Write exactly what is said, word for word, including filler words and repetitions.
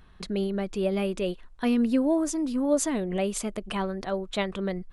"Me, my dear lady, I am yours and yours only," said the gallant old gentleman.